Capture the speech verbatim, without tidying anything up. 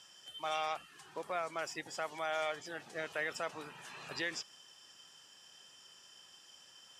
మన గొప్ప మన సిపి షాప్, మన టైగర్ షాప్, జెంట్స్